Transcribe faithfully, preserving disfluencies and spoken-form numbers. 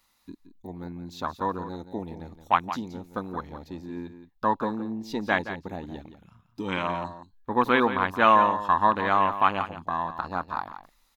我们小时候的那个过年的环境跟氛围哦，其实都跟现在是不太一样的啦。对啊，不过所以我们还是要好好的要发下红包，打下牌，